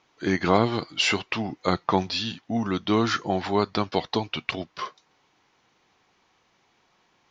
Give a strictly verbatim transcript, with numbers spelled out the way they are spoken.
est grave, surtout à Kandy où le Doge envoie d'importantes troupes.